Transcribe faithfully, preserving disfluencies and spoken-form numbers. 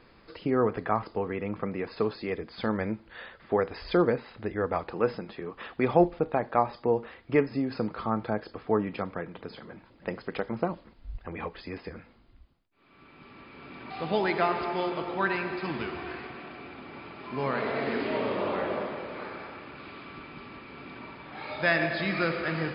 Here with the Gospel reading from the associated sermon for the service that you're about to listen to. We hope that that Gospel gives you some context before you jump right into the sermon. Thanks for checking us out, and we hope to see you soon. The Holy Gospel according to Luke. Glory to you, Lord. Then Jesus and his